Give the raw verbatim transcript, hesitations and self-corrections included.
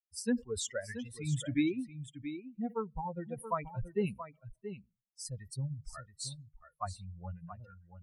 The simplest strategy simplest seems, strategy to be, seems to be never bother never to fight bother a thing. To fight a thing. Set its own parts, its own parts fighting one another. One